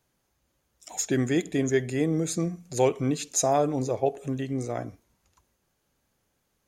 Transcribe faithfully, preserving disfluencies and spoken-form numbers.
Auf dem Weg, den wir gehen müssen, sollten nicht Zahlen unser Hauptanliegen sein.